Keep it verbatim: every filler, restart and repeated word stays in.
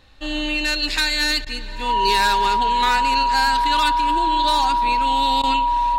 من الحياة الدنيا وهم عن الآخرة هم غافلون